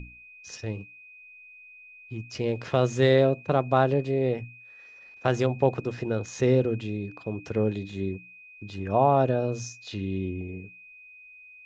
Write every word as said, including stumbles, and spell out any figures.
sim. E tinha que fazer o trabalho de fazer um pouco do financeiro, de controle de, de horas, de